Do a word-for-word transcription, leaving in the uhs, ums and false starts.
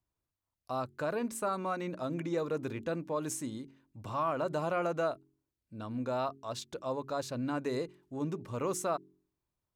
ಆ current ಸಾಮಾನಿನ್ ಅಂಗ್ಡಿಯವ್ರದ್ return policy ಭಾಳ ಧಾರಾಳದ, ನಮ್ಗ ಅಷ್ಟ್ ಅವಕಾಶ್ ಅನ್ನದೇ ಒಂದ್ ಭರೋಸಾ.